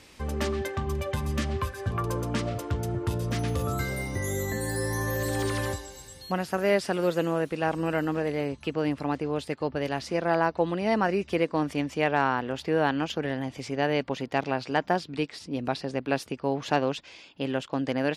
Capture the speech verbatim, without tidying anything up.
Buenas tardes, saludos de nuevo de Pilar Nuero en nombre del equipo de informativos de COPE de la Sierra. La Comunidad de Madrid quiere concienciar a los ciudadanos sobre la necesidad de depositar las latas, bricks y envases de plástico usados en los contenedores